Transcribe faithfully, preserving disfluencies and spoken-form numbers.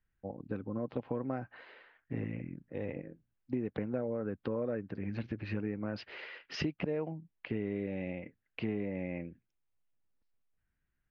o de alguna u otra forma eh, eh, y depende ahora de toda la inteligencia artificial y demás. Sí creo que, que